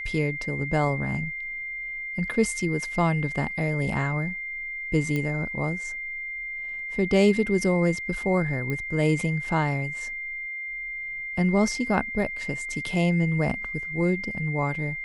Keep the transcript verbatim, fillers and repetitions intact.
peered till the bell rang, and Christy was fond of that early hour, busy though it was, for David was always before her with blazing fires. And while she got breakfast he came and went with wood and water